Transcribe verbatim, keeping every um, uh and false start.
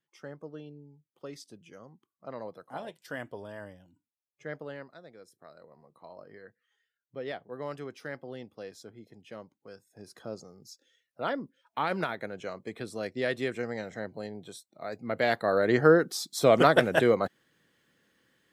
trampoline place to jump. I don't know what they're called. I like trampoliarium. Trampoliarium. I think that's probably what I'm going to call it here. But yeah, we're going to a trampoline place so he can jump with his cousins. And I'm I'm not going to jump because like the idea of jumping on a trampoline just I, my back already hurts, so I'm not going to do it. My